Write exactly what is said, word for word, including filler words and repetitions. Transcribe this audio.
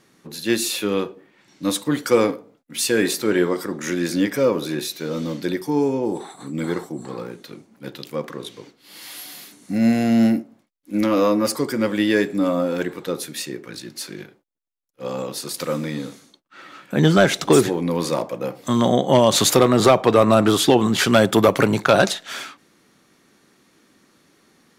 Вот здесь насколько вся история вокруг Железняка, вот здесь она далеко наверху была, это, этот вопрос был. Насколько она влияет на репутацию всей оппозиции со стороны Я не знаю, что такое... условного Запада? Ну, со стороны Запада она, безусловно, начинает туда проникать.